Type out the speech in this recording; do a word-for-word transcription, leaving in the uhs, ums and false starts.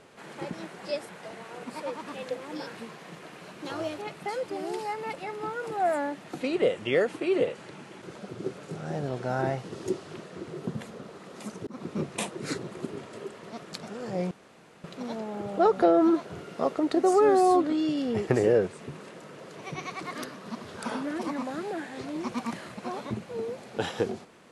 Teddy's just allowed to kind of eat. Now we have to come to me. I'm not your mama. Feed it, dear. Feed it. Hi, little guy. Hi. Oh. Welcome. Welcome to the That's world. So sweet. It is. I'm not your mama, honey.